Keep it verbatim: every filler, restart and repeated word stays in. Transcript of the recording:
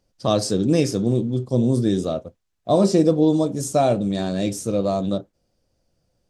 tartışabilir. Neyse bunu bu konumuz değil zaten. Ama şeyde bulunmak isterdim yani ekstradan da.